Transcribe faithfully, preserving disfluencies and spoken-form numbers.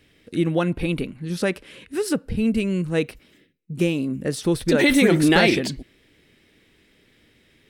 in one painting. It's just like, if this is a painting like game that's supposed to be it's like a painting of night.